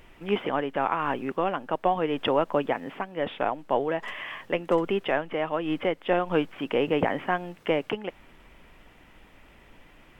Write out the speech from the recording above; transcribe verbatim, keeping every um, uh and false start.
於是我哋就啊，如果能夠幫佢哋做一個人生嘅相簿呢，令到啲長者可以即係將佢自己嘅人生嘅經歷